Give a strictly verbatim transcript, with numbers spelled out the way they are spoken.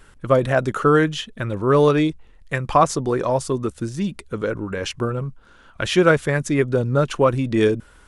If I'd had the courage and the virility, and possibly also the physique of Edward Ashburnham, I should, I fancy, have done much what he did,